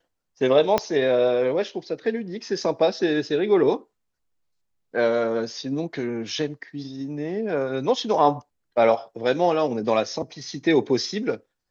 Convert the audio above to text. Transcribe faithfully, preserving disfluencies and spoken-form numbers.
C'est vraiment, c'est, euh, ouais, je trouve ça très ludique, c'est sympa, c'est c'est rigolo. Euh, sinon que j'aime cuisiner, euh, non, sinon, un- alors vraiment là, on est dans la simplicité au possible.